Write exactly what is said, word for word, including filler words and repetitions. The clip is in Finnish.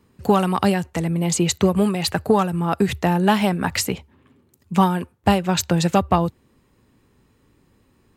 Kuolema-ajatteleminen siis tuo mun mielestä kuolemaa yhtään lähemmäksi, vaan päinvastoin se vapauttaa